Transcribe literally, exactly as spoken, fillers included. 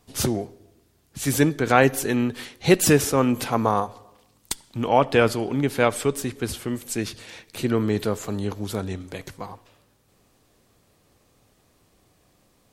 zu. Sie sind bereits in Hetzeson Tamar, ein Ort, der so ungefähr vierzig bis fünfzig Kilometer von Jerusalem weg war.